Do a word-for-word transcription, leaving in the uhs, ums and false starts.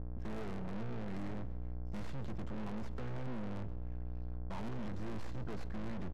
C'est des films qui étaient tournés en Espagne. Par contre, je le faisais aussi parce qu'il était